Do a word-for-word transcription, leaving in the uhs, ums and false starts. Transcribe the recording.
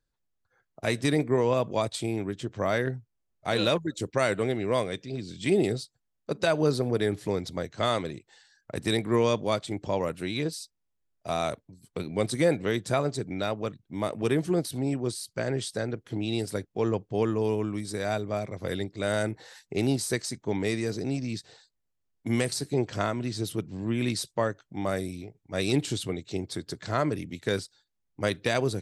I didn't grow up watching Richard Pryor. I mm. love Richard Pryor. Don't get me wrong. I think he's a genius, but that wasn't what influenced my comedy. I didn't grow up watching Paul Rodriguez. Uh, once again, very talented. Now, what my, what influenced me was Spanish stand-up comedians like Polo Polo, Luis de Alba, Rafael Inclán, any sexy comedias, any of these Mexican comedies is what really sparked my my interest when it came to, to comedy, because my dad was a